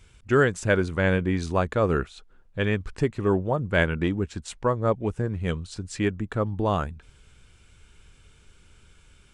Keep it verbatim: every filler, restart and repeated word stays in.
Durrance had his vanities like others, and in particular one vanity which had sprung up within him since he had become blind.